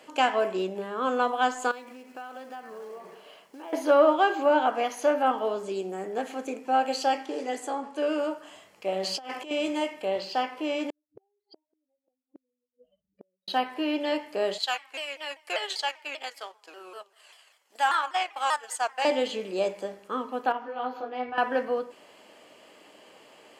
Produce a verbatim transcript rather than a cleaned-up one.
Caroline, en l'embrassant, il lui parle d'amour. Mais au revoir, apercevant Rosine, ne faut-il pas que chacune à son tour, que chacune, que chacune, chacune, que chacune, que chacune à son tour, dans les bras de sa belle Juliette, en contemplant son aimable beauté.